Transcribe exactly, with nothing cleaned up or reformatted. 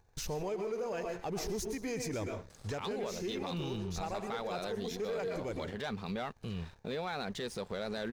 সময় বলে দেওয়ায় আমি স্বস্তি পেয়েছিলাম, যাতে আমি সেই মতো সারা দিন কাজ করতে রাখতে পারি。我是站旁边。另外呢，这次回来在